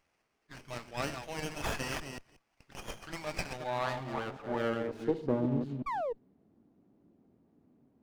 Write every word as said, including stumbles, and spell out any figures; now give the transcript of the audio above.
Here's my Y point in the shape, which is pretty much in line with where the sit bones